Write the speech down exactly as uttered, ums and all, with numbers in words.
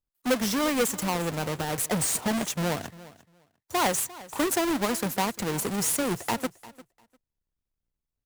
luxurious Italian leather bags, and so much more. Plus, Quince only works with factories that use safe, ethical...